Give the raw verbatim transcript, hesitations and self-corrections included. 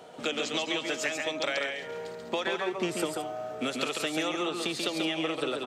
que los novios desean contraer. Por el bautizo, nuestro Señor los hizo miembros de la